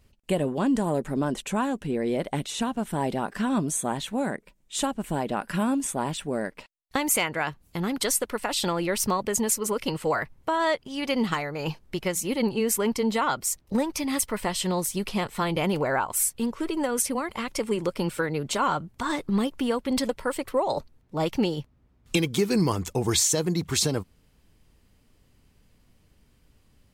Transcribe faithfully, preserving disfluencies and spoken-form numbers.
Get a one dollar per month trial period at shopify.com slash work. Shopify.com slash work. I'm Sandra, and I'm just the professional your small business was looking for. But you didn't hire me because you didn't use LinkedIn Jobs. LinkedIn has professionals you can't find anywhere else, including those who aren't actively looking for a new job, but might be open to the perfect role, like me. In a given month, over seventy percent of